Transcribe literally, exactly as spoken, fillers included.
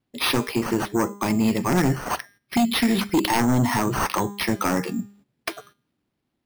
that showcases work by Native artists, features the Allen House Sculpture Garden.